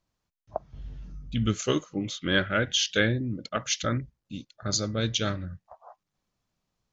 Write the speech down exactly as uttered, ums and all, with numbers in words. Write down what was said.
Die Bevölkerungsmehrheit stellen mit Abstand die Aserbaidschaner.